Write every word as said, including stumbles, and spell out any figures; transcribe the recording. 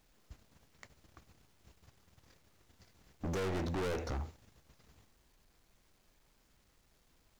дэвид гуэтта